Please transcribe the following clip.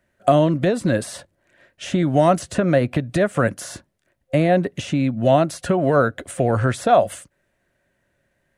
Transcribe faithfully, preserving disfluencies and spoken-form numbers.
own business. She wants to make a difference, and she wants to work for herself.